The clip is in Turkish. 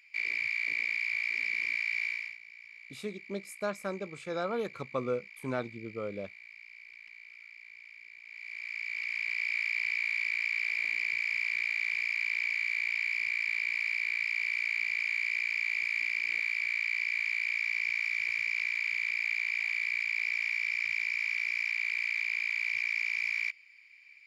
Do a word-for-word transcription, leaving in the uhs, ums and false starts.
İşe gitmek istersen de bu şeyler var ya, kapalı tünel gibi böyle.